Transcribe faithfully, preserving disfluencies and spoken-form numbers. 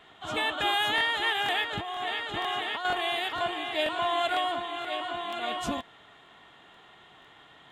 के बैठो हरे गम के मारो